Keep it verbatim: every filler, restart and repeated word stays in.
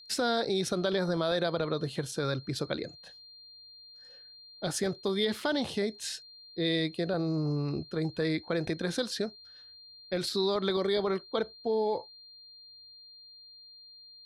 y sandalias de madera para protegerse del piso caliente. A ciento diez Fahrenheit, eh, que eran treinta y cuarenta y tres Celsius, el sudor le corría por el cuerpo